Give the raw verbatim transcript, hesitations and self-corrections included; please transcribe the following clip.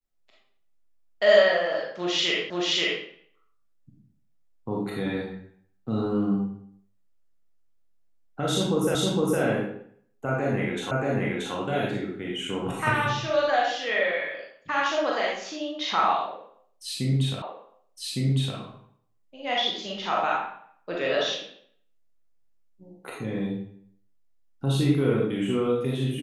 呃，不是，不是，OK，嗯，他生活在生活在大概哪个朝大概哪个朝代？这个可以说吗？他说的是他生活在清朝，清朝，清朝应该是清朝吧？我觉得是。，OK，它是一个比如说电视剧